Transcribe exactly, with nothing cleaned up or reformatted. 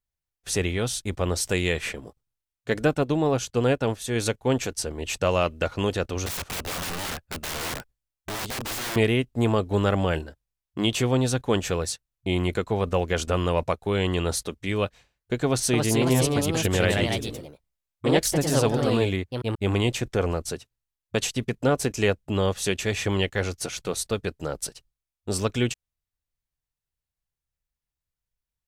Всерьез и по-настоящему. Когда-то думала, что на этом все и закончится, мечтала отдохнуть от ужасов. Я умереть не могу нормально. Ничего не закончилось, и никакого долгожданного покоя не наступило, как и воссоединение с погибшими родителями. Меня, кстати, зовут Аннели, и мне четырнадцать. Почти пятнадцать лет, но все чаще мне кажется, что сто пятнадцать. Злоключ...